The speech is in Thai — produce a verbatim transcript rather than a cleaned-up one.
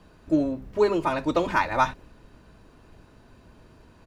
กูพูดให้มึงฟังแล้วกูต้องถ่ายแล้วปะ